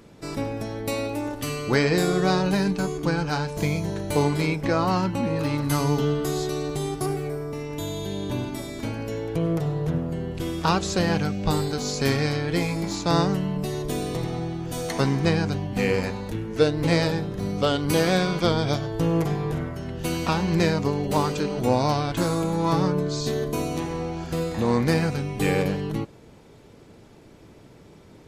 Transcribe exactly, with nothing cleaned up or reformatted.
Where I'll end up, well, I think only God really knows. I've sat upon the setting sun, but never, never, never, never, I never wanted water once, no, never, never.